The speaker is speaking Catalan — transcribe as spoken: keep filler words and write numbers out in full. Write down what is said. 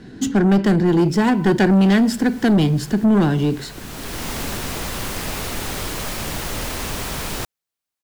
ens permeten realitzar determinats tractaments tecnològics.